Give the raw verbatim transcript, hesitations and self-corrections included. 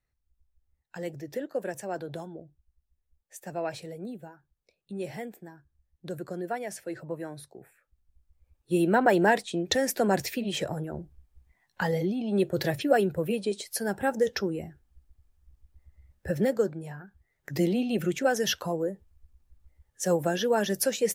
Ale gdy tylko wracała do domu, stawała się leniwa i niechętna do wykonywania swoich obowiązków. Jej mama i Marcin często martwili się o nią, ale Lili nie potrafiła im powiedzieć, co naprawdę czuje. Pewnego dnia, gdy Lili wróciła ze szkoły, zauważyła, że coś jest